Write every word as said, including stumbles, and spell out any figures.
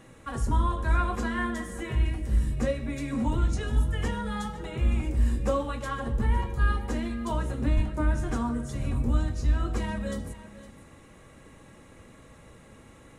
A small girl fantasy, baby, would you still love me? Though I got a big mouth, big voice, and big personality, would you guarantee?